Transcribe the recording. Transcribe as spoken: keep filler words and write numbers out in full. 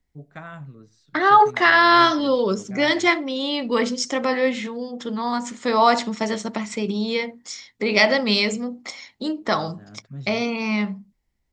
O Carlos, você Ah, o tem ideia aí de Carlos, grande advogado? amigo, a gente trabalhou junto. Nossa, foi ótimo fazer essa parceria. Obrigada mesmo. Então, Exato, imagina. é.